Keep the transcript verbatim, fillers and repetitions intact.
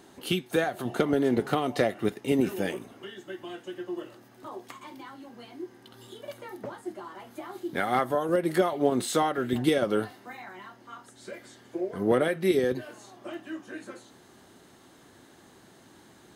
Keep that from coming into contact with anything. Please make my ticket the winner. Oh, and now you'll win? Even if there was a God, I doubt he... Now, I've already got one soldered together. And what I did... Thank you, Jesus.